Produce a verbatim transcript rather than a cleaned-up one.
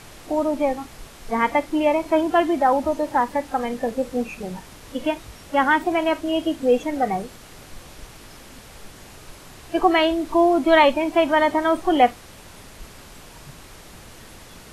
Four हो जाएगा। जहाँ तक क्लियर है? कहीं पर भी डाउट हो तो साथ साथ कमेंट करके पूछ लेना, ठीक है। यहाँ से मैंने अपनी एक इक्वेशन बनाई। देखो मैं इनको जो राइट हैंड साइड वाला था ना उसको लेफ्ट